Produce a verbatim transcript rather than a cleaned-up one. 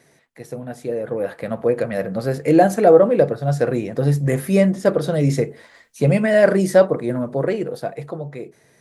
que está en una silla de ruedas, que no puede caminar. Entonces, él lanza la broma y la persona se ríe. Entonces, defiende a esa persona y dice, si a mí me da risa, porque yo no me puedo reír. O sea, es como que